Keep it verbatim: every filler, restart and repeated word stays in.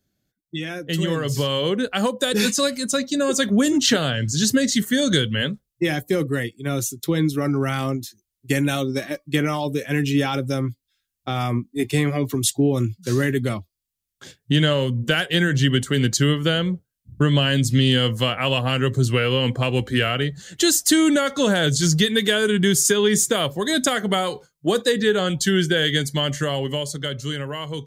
Yeah, in twins. Your abode. I hope that it's like it's like you know it's like wind chimes. It just makes you feel good, man. Yeah, I feel great. You know, it's the twins running around, getting out of the getting all the energy out of them. Um, they came home from school and they're ready to go. You know, that energy between the two of them reminds me of uh, Alejandro Pozuelo and Pablo Piatti. Just two knuckleheads just getting together to do silly stuff. We're going to talk about what they did on Tuesday against Montreal. We've also got Julian Araujo